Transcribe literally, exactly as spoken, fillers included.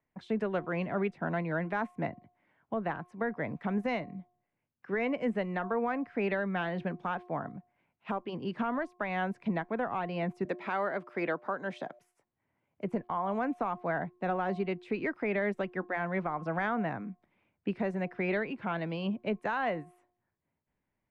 actually delivering a return on your investment? Well, that's where Grin comes in. Grin is the number one creator management platform, helping e-commerce brands connect with their audience through the power of creator partnerships. It's an all-in-one software that allows you to treat your creators like your brand revolves around them. Because in the creator economy, it does.